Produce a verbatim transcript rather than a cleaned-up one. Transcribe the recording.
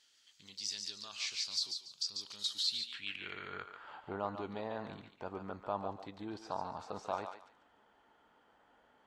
une dizaine de marches sans, sans aucun souci, puis le, le lendemain, ils ne peuvent même pas monter deux sans, sans s'arrêter.